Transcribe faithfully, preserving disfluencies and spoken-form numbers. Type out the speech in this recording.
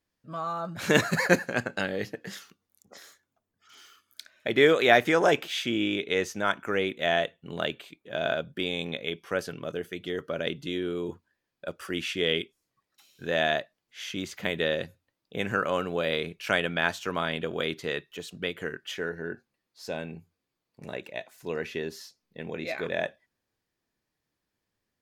Mom. All right. I do. Yeah, I feel like she is not great at like uh, being a present mother figure, but I do appreciate that she's kind of in her own way trying to mastermind a way to just make her sure her son like flourishes in what he's yeah. good at.